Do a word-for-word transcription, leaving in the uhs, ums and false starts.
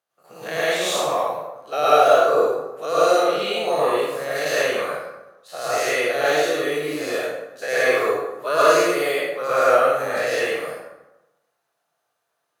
年少拉豆和一模一分在用，사실 나이를 위기는 자유로 버리게 버리게